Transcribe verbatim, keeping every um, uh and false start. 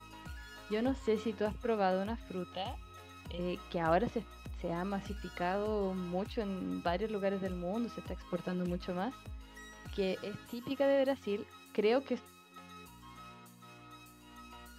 Yo no sé si tú has probado una fruta eh, que ahora se, se ha masificado mucho en varios lugares del mundo, se está exportando mucho más, que es típica de Brasil. Creo que es